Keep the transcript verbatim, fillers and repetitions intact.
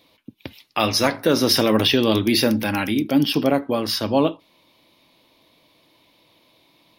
Els actes de celebració del bicentenari van superar qualsevol